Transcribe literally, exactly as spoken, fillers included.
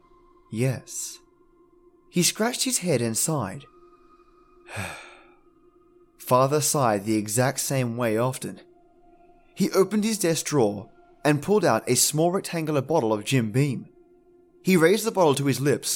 Yes. He scratched his head and sighed. Father sighed the exact same way often. He opened his desk drawer and pulled out a small rectangular bottle of Jim Beam. He raised the bottle to his lips